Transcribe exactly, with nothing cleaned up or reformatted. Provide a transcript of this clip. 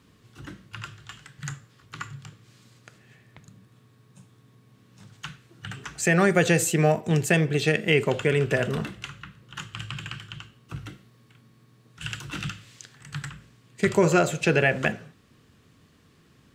Se noi facessimo un semplice eco qui all'interno, che cosa succederebbe?